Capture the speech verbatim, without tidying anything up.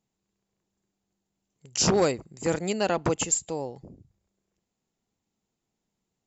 джой верни на рабочий стол